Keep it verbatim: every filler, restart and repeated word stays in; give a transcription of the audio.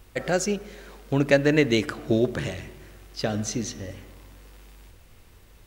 बैठा सी हुण कहंदे ने देख होप है, चांसिस है।